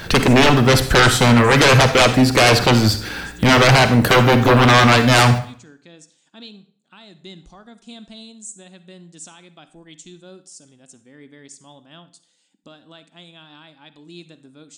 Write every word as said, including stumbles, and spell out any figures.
take a meal to this person, or we got to help out these guys because, you know, they're having COVID going on right now. Because, I mean, I have been part of campaigns that have been decided by forty-two votes. I mean, that's a very, very small amount. But, like, I, I, I believe that the vote